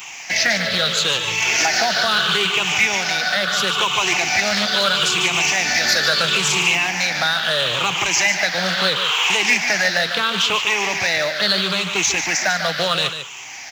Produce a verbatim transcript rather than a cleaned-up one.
Champions, la Coppa dei Campioni, ex Coppa dei Campioni, ora si chiama Champions da tantissimi anni, ma eh, rappresenta comunque l'elite del calcio europeo, e la Juventus quest'anno vuole